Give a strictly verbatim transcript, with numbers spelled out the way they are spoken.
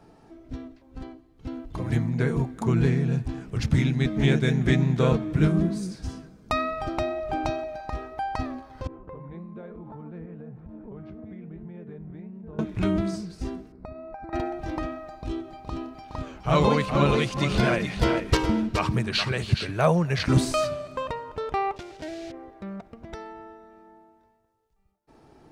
Komm, nimm der Ukulele und spiel mit mir den Winterblues. Komm, nimm der Ukulele und spiel mit mir den Winterblues. Hau ruhig mal richtig rein, mach mir ne schlechte Laune Schluss.